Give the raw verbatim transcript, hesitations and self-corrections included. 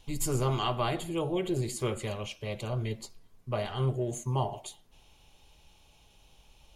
Die Zusammenarbeit wiederholte sich zwölf Jahre später mit "Bei Anruf Mord".